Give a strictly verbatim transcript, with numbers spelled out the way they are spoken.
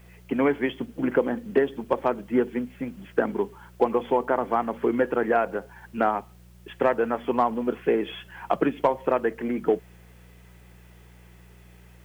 que não é visto publicamente desde o passado dia vinte e cinco de setembro, quando a sua caravana foi metralhada na Estrada Nacional número seis, a principal estrada que liga o